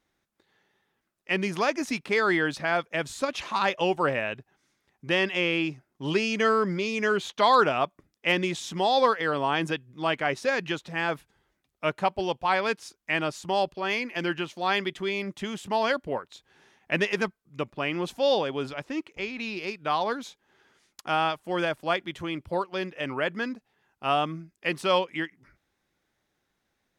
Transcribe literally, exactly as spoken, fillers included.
And these legacy carriers have, have such high overhead than a leaner, meaner startup, and these smaller airlines that, like I said, just have a couple of pilots and a small plane, and they're just flying between two small airports. And the the, the plane was full. It was, I think, eighty-eight dollars uh, for that flight between Portland and Redmond. Um, and so you're